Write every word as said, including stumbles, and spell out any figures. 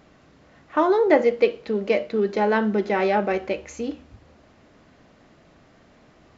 how long does it take to get to Jalan Berjaya by taxi